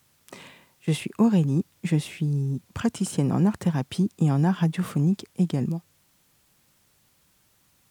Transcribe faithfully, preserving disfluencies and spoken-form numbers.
Je suis Aurélie, je suis praticienne en art-thérapie et en art radiophonique également.